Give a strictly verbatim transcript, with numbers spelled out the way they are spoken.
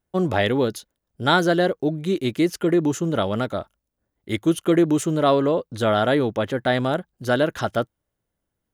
भायर वच, ना जाल्यार ओग्गी एकेच कडे बसून रावनाका. एकूच कडे बसून रावलो, जळारां येवपाच्या टायमार, जाल्यार खातात.